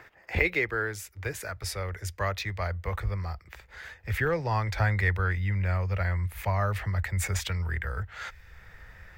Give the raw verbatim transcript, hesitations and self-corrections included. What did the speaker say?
Hey Gabers, this episode is brought to you by Book of the Month. If you're a longtime Gaber, you know that I am far from a consistent reader.